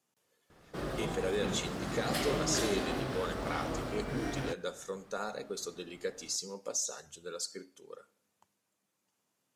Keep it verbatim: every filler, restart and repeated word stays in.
e per averci indicato una serie di buone pratiche utili ad affrontare questo delicatissimo passaggio della scrittura.